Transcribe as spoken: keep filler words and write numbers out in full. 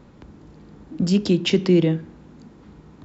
дикий четыре